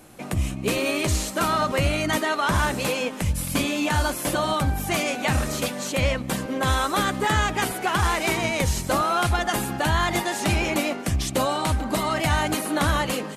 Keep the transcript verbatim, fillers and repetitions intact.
И чтобы над вами сияло солнце ярче, чем на Мадагаскаре, чтобы достали, дожили, чтоб горя не знали.